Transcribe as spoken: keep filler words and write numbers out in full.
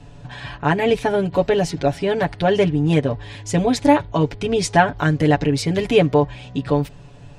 Ha analizado en COPE la situación actual del viñedo. Se muestra optimista ante la previsión del tiempo y confía